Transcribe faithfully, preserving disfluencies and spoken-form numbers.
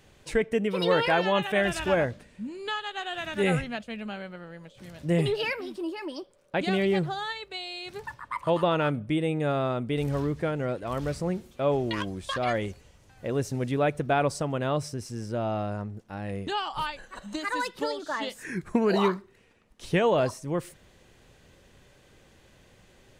Trick didn't even work. I won fair and square. No, no, no, no, no, no, no, rematch, rematch, rematch, rematch. Can you hear me? Can you hear me? I can hear you. Hi, babe. Hold on, I'm beating, uh, I'm beating Haruka in uh, arm wrestling. Oh, sorry. Hey, listen, would you like to battle someone else? This is, uh, I. No, I. This How do is I kill bullshit. you guys? What do you? Kill us? We're. F